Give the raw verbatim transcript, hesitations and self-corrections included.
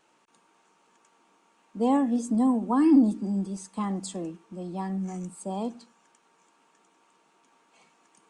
"There is no wine in this country," the young man said.